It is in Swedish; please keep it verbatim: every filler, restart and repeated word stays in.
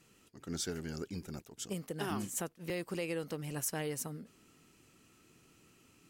Man kunde se det via internet också. Internet, mm. så att vi har ju kollegor runt om i hela Sverige som